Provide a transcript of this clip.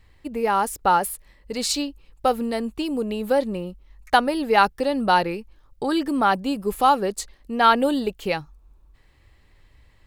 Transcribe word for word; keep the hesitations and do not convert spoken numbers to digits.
ਦੇ ਆਸ ਪਾਸ ਰਿਸ਼ੀ ਪਵਨੰਤੀ ਮੁਨੀਵਰ ਨੇ ਤਮਿਲ ਵਿਆਕਰਨ ਬਾਰੇ ਉਲਗ-ਮਾਧੀ ਗੁਫ਼ਾ ਵਿੱਚ ਨਾਨੂਲ ਲਿਖਿਆ।